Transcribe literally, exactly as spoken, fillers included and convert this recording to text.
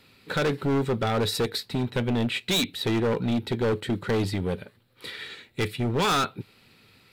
cut a groove about a sixteenth of an inch deep, so you don't need to go too crazy with it. If you want,